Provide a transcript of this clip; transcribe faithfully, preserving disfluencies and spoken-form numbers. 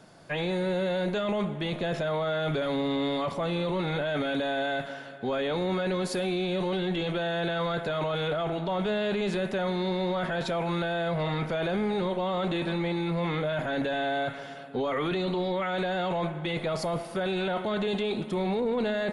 عند ربك ثوابا وخير أملا ويوم نسير الجبال وترى الأرض بارزة وحشرناهم فلم نغادر منهم أحدا وعرضوا على ربك صفا لقد جئتمونا